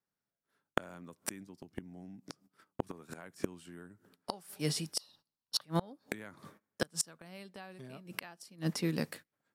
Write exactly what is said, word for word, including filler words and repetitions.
Um, dat tintelt op je mond. Of dat ruikt heel zuur. Of je ziet schimmel. Ja. Dat is ook een hele duidelijke ja. indicatie natuurlijk.